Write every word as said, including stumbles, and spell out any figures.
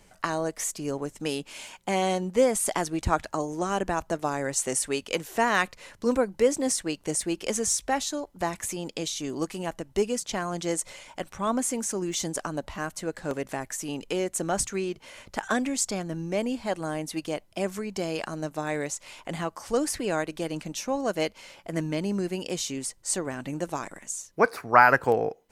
Alex Steele with me. And this, as we talked a lot about the virus this week. In fact, Bloomberg Business Week this week is a special vaccine issue looking at the biggest challenges and promising solutions on the path to a COVID vaccine. It's a must-read to understand the many headlines we get every day on the virus and how close we are to getting control of it and the many moving issues surrounding the virus. What's radical